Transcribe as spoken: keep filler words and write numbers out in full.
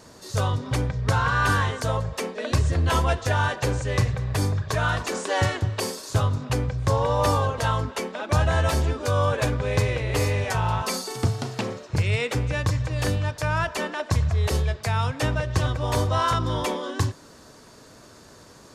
Some rise up and listen now what George say. George say. Some fall down. My brother, don't you go that way. Ah. Hey, did you tell the cat and a fit in the cow never jump over moon.